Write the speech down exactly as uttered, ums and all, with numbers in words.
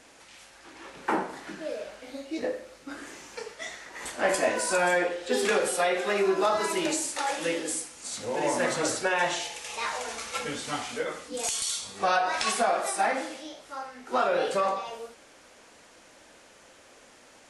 Hit it. Okay, so just to do it safely, we'd love to see you leave this, oh, this actually smash. That one. Gonna smash it out. Yeah. But just so it's safe, glove it at the top.